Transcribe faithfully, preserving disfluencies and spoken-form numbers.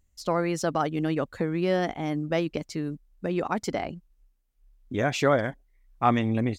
stories about, you know, your career and where you get to, where you are today. Yeah, sure. I mean, let me